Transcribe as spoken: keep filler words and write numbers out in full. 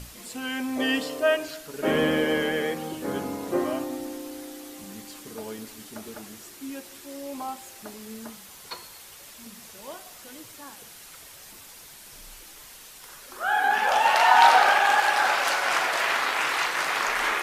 nicht entsprechen kann. Mit freundlichem Gruß, ihr Thomas P. Und so soll es sein.